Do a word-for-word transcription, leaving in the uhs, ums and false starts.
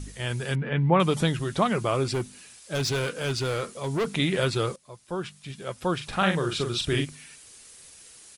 And, and and one of the things we were talking about is that as a as a, a rookie, as a, a first a first timer, so to speak,